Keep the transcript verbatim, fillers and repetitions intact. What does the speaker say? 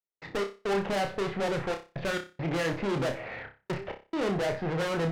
forecast-based weather forecasts are guaranteed, but this K index is around a